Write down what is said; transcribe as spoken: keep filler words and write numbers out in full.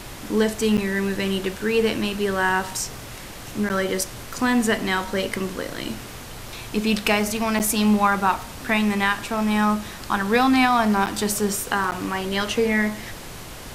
lifting, you remove any debris that may be left, and really just cleanse that nail plate completely. If you guys do want to see more about preparing the natural nail on a real nail and not just this um, my nail trainer